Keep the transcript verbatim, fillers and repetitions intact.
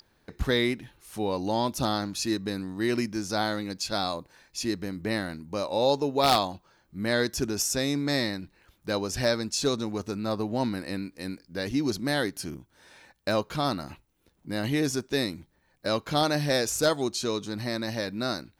prayed for a long time. She had been really desiring a child. She had been barren, but all the while married to the same man that was having children with another woman and, and that he was married to, Elkanah. Now, here's the thing. Elkanah had several children. Hannah had none.